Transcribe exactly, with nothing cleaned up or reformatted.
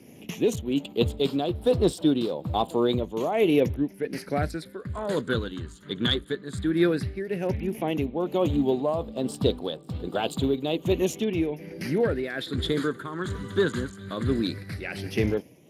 This week, it's Ignite Fitness Studio, offering a variety of group fitness classes for all abilities. Ignite Fitness Studio is here to help you find a workout you will love and stick with. Congrats to Ignite Fitness Studio. You are the Ashland Chamber of Commerce Business of the Week. The Ashland Chamber of